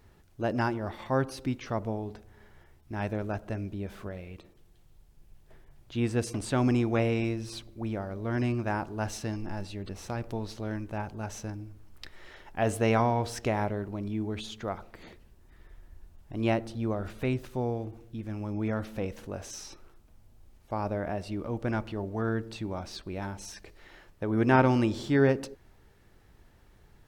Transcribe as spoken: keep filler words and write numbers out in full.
Let not your hearts be troubled, neither let them be afraid. Jesus, in so many ways, we are learning that lesson as your disciples learned that lesson, as they all scattered when you were struck. And yet you are faithful even when we are faithless. Father, as you open up your word to us, we ask that we would not only hear it,